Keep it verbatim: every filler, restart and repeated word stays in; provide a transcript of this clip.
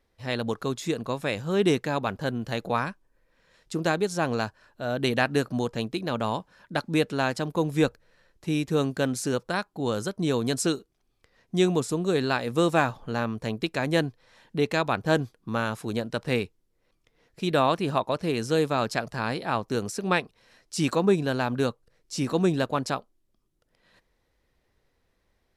hay là một câu chuyện có vẻ hơi đề cao bản thân thái quá. Chúng ta biết rằng là uh, để đạt được một thành tích nào đó, đặc biệt là trong công việc, thì thường cần sự hợp tác của rất nhiều nhân sự. Nhưng một số người lại vơ vào làm thành tích cá nhân, đề cao bản thân mà phủ nhận tập thể. Khi đó thì họ có thể rơi vào trạng thái ảo tưởng sức mạnh, chỉ có mình là làm được, chỉ có mình là quan trọng.